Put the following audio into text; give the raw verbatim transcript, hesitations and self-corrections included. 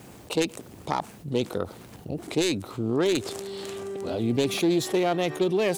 cake pop maker. Okay, great. Well, you make sure you stay on that good list.